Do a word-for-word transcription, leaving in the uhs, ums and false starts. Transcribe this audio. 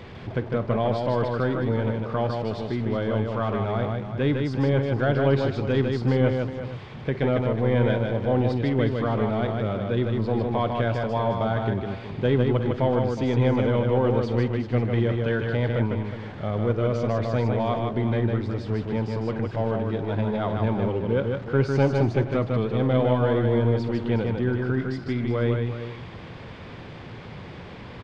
Picked up an All-Stars crate win at Crossville Speedway on Friday night. David Smith, congratulations to David Smith, picking up a win at Livonia Speedway Friday night. Uh, David was on the podcast a while back, and David, looking forward to seeing him at Eldora this week. He's going to be up there camping uh, with us in our same lot. We'll be neighbors this weekend, so looking forward to getting to hang out with him a little bit. Chris Simpson picked up the M L R A win this weekend at Deer Creek Speedway.